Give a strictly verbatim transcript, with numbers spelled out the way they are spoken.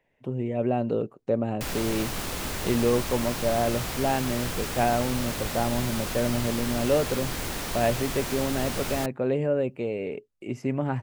tus días hablando de temas así, y luego como que a los planes que cada uno tratamos de meternos el uno al otro. Para decirte que hubo una época en el colegio de que hicimos